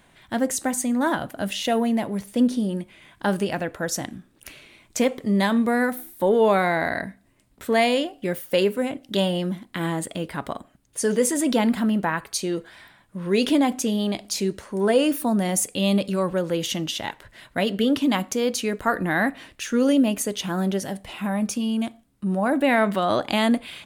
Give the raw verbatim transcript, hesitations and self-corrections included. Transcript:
of expressing love, of showing that we're thinking of the other person. Tip number four, play your favorite game as a couple. So this is again coming back to reconnecting to playfulness in your relationship, right? Being connected to your partner truly makes the challenges of parenting more bearable, and